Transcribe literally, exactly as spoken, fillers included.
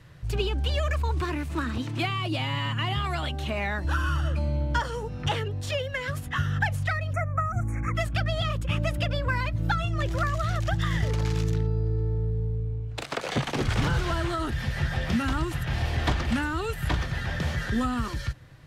To be a beautiful butterfly. Yeah, yeah, I don't really care. O M G, Mouse! I'm starting to molt! This could be it! This could be where I finally grow up! How do I look? Mouse? Mouse? Wow.